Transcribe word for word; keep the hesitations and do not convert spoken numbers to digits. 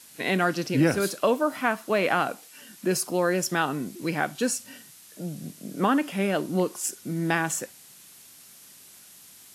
in Argentina. Yes. So it's over halfway up this glorious mountain we have. Just Mauna Kea looks massive.